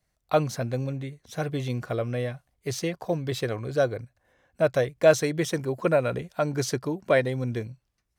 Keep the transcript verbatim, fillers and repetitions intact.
आं सानदोंमोन दि सार्भिसिं खालामनाया एसे खम बेसेनावनो जागोन, नाथाय गासै बेसेनखौ खोनानानै आं गोसोखौ बायनाय मोनदों।